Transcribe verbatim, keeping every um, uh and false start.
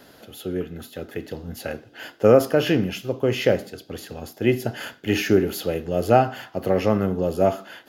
— с уверенностью ответил инсайдер. «Тогда скажи мне, что такое счастье?» — спросила австрийца, прищурив свои глаза, отраженные в глазах